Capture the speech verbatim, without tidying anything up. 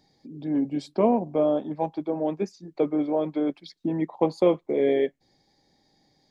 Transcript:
du, du store, ben, ils vont te demander si tu as besoin de tout ce qui est Microsoft et